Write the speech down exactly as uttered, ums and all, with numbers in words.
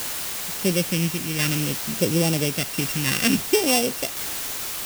for the things that you want to move, that you want to wake up to tomorrow. Right?